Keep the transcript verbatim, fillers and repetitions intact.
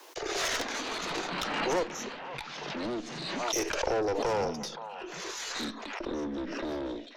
What's it all about?